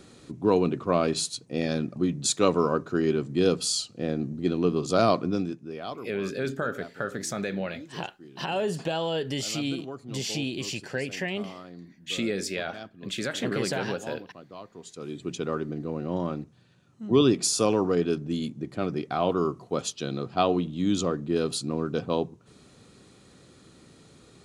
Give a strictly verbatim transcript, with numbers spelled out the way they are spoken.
grow into Christ, and we discover our creative gifts and begin to live those out. And then the, the outer it was it was perfect, perfect Sunday morning. How, how is Bella? Does she does she is she crate trained? Time, she is, yeah, and she's actually okay, really so good with it. With my doctoral studies, which had already been going on, hmm. really accelerated the the kind of the outer question of how we use our gifts in order to help